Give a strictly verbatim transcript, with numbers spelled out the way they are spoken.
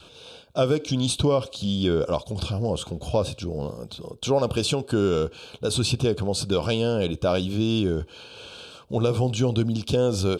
avec une histoire qui, euh, alors contrairement à ce qu'on croit, c'est toujours, on a toujours l'impression que euh, la société a commencé de rien, elle est arrivée, euh, on l'a vendue en deux mille quinze